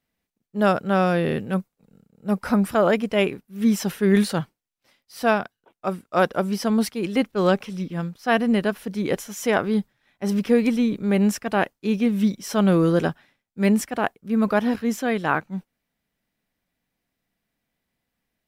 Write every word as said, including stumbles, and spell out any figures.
når, når, når, når kong Frederik i dag viser følelser, så, og, og, og vi så måske lidt bedre kan lide ham, så er det netop fordi, at så ser vi, altså vi kan jo ikke lide mennesker, der ikke viser noget, eller mennesker, der, vi må godt have ridser i lakken.